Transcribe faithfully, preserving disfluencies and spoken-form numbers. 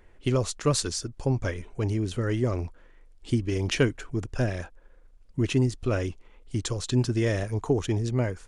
He lost Drusus at Pompeii when he was very young, he being choked with a pear, which in his play he tossed into the air and caught in his mouth.